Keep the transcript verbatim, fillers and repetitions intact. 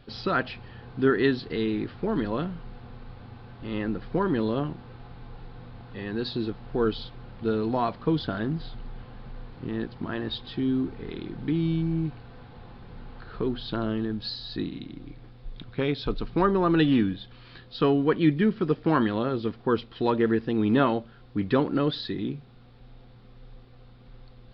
As such, there is a formula, and the formula, and this is of course the law of cosines, and it's minus two A B cosine of C. Okay, so it's a formula I'm going to use. So what you do for the formula is of course plug everything we know. We don't know C.